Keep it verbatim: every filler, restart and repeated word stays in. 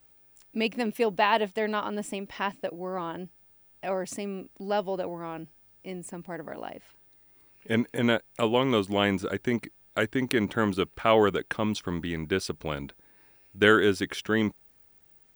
make them feel bad if they're not on the same path that we're on or same level that we're on in some part of our life. And and uh, along those lines, I think I think in terms of power that comes from being disciplined, there is extreme